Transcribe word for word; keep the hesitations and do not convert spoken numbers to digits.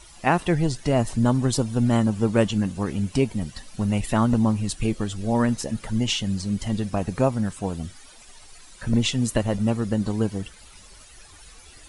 After his death, numbers of the men of the regiment were indignant when they found among his papers warrants and commissions intended by the governor for them, commissions that had never been delivered.